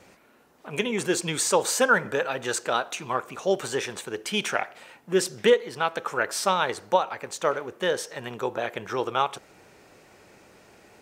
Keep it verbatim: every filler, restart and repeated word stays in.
I'm going to use this new self-centering bit I just got to mark the hole positions for the T-track. This bit is not the correct size, but I can start it with this and then go back and drill them out.